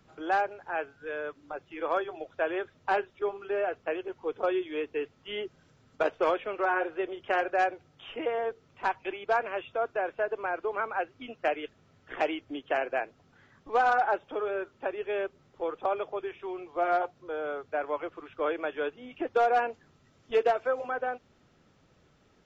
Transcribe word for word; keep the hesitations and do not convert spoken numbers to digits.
قبلا از مسیرهای مختلف از جمله از طریق کدهای یو اس اس دی بسته هاشون رو عرضه می‌کردن که تقریبا هشتاد درصد مردم هم از این طریق خرید می‌کردن و از طریق پورتال خودشون و در واقع فروشگاه‌های مجازی که دارن یه دفعه اومدن